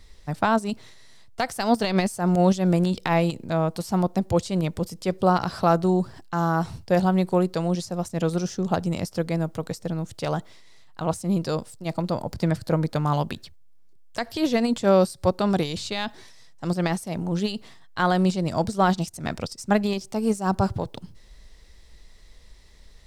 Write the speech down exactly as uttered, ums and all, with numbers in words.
fázy, tak samozrejme sa môže meniť aj to samotné potenie, pocit tepla a chladu a to je hlavne kvôli tomu, že sa vlastne rozrušujú hladiny estrogénu a progesterónu v tele a vlastne nie je to v nejakom tom optime, v ktorom by to malo byť. Taktiež ženy, čo potom riešia, samozrejme asi aj muži, ale my ženy obzvlášť nechceme proste smrdieť, tak je zápach potu.